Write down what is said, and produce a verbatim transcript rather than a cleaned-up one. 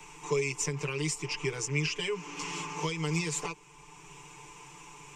koji centralistički razmišljaju, kojima nije stalo